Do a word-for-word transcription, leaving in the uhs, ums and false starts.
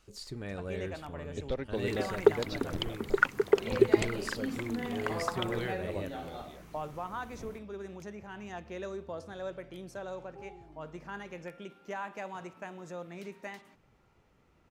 It's too many layers for me. Histórico de la It's too weird. और वहाँ की shooting पूरी पूरी मुझे दिखानी है अकेले, वही पर्सनल लेवल पे टीम से अलग होकर के, और दिखाना है कि एग्जैक्टली क्या क्या वहाँ दिखता है मुझे और नहीं दिखता है।